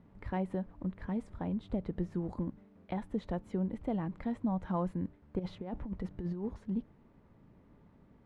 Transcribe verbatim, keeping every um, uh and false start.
Kreise und kreisfreien Städte besuchen. Erste Station ist der Landkreis Nordhausen. Der Schwerpunkt des Besuchs liegt